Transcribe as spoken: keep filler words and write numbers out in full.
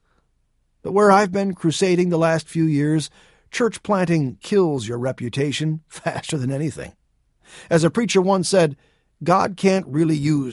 But where I've been crusading the last few years, church planting kills your reputation faster than anything. As a preacher once said, God can't really use